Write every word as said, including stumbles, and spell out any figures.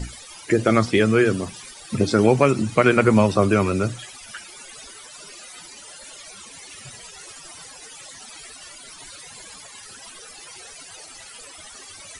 qué están haciendo y demás. El segundo, ¿cuál es la que más usa últimamente?